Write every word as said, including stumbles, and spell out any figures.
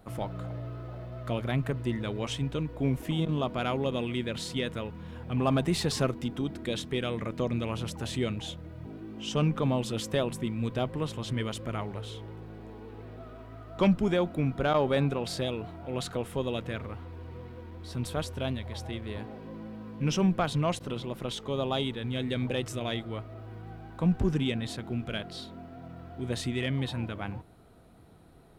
a foc. Que el gran cabdill de Washington confiï en la paraula del líder Seattle amb la mateixa certitud que espera el retorn de les estacions. Són com els estels d'immutables les meves paraules. Com podeu comprar o vendre el cel o l'escalfor de la terra? Se'ns fa estranya aquesta idea. No són pas nostres la frescor de l'aire ni el llambreig de l'aigua. Com podrien ésser comprats? Ho decidirem més endavant.